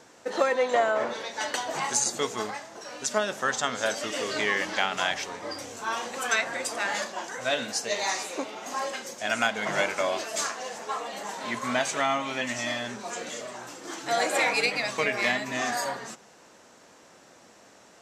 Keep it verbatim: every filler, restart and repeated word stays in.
Recording now. This is fufu. This is probably the first time I've had fufu here in Ghana, actually. It's my first time. I've had it in the States. And I'm not doing it right at all. You mess around with it in your hand. At least you're eating it with Put your a dent in it.